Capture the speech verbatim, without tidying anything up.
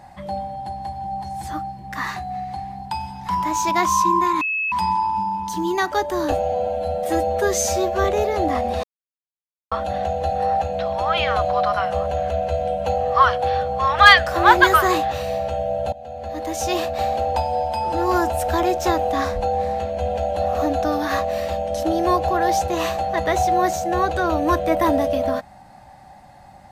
そっか、私が死んだら君のことをずっと縛れるんだね。どういうことだよ。おい、お前、ごめんなさい。私もう疲れちゃった。本当は君も殺して私も死のうと思ってたんだけど。